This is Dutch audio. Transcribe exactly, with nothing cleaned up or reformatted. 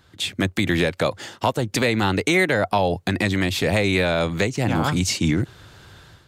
met Peter Zetko. Had hij twee maanden eerder al een sms'je. Hey, uh, weet jij ja. nog iets hier?